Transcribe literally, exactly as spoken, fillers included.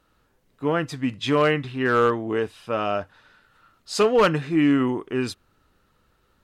going to be joined here with uh, someone who is